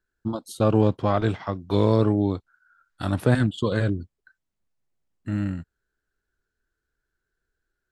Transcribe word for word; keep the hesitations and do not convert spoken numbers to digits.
محمد ثروت وعلي الحجار وانا فاهم سؤالك. امم